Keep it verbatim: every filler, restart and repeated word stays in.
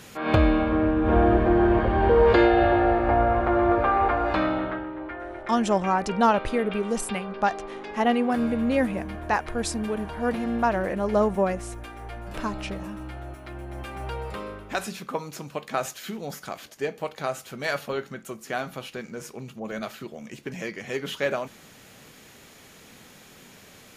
Enjolras did not appear to be listening, but had anyone been near him, that person would have heard him mutter in a low voice, Patria. Herzlich willkommen zum Podcast Führungskraft, der Podcast für mehr Erfolg mit sozialem Verständnis und moderner Führung. Ich bin Helge, Helge Schräder und